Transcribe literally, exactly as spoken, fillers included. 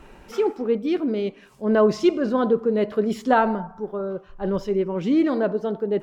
Si on pourrait dire, mais on a aussi besoin de connaître l'islam pour euh, annoncer l'évangile, on a besoin de connaître